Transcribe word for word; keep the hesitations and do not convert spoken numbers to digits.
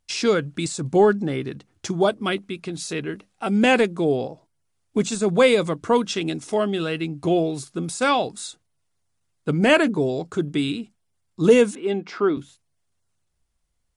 should be subordinated to what might be considered a meta-goal, which is a way of approaching and formulating goals themselves. The meta-goal could be live in truth.